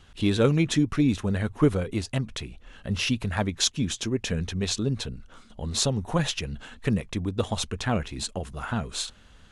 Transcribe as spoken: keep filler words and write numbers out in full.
He is only too pleased when her quiver is empty, and she can have excuse to return to Miss Linton on some question connected with the hospitalities of the house.